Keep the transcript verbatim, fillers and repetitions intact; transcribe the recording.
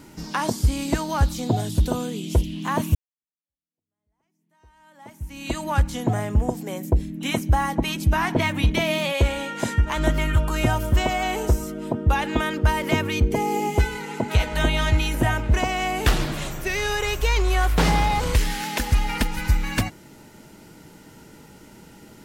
I see you watching my stories. I see I see you watching my movements. This bad bitch bad every day. I know they look at your face. Bad man bad every day. Get on your knees and pray. Till you regain your faith.